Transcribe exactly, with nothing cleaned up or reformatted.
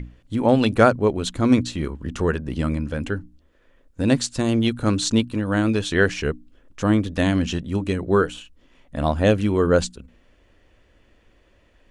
"You only got what was coming to you," retorted the young inventor. "The next time you come sneaking around this airship, trying to damage it, you'll get worse, and I'll have you arrested."